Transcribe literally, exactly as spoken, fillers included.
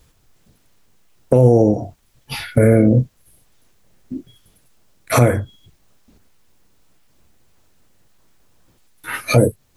おー、えー、はい、はい。